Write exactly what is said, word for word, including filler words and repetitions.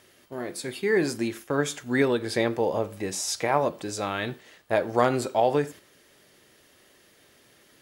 Alright, so here is the first real example of this scallop design that runs all the